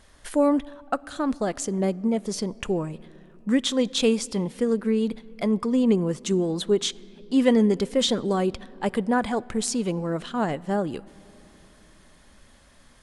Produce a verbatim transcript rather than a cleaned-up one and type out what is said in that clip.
formed a complex and magnificent toy, richly chased and filigreed and gleaming with jewels which, even in the deficient light, I could not help perceiving were of high value.